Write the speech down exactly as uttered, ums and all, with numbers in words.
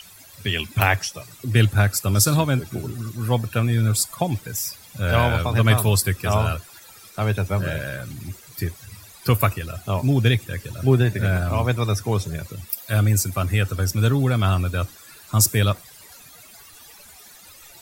Bill Paxton. Bill Paxton. Men sen har vi en Robert Downey juniors kompis. Ja, vad fan de är han? Två stycken ja. Så här. Jag vet inte vem det är. Eh, typ tuffa killar. Ja. Moderiktiga killar. Moderiktiga killar. Eh, ja, jag vet inte vad den skådespelaren heter. Jag minns inte vad han heter faktiskt. Men det roliga med han är det att han spelar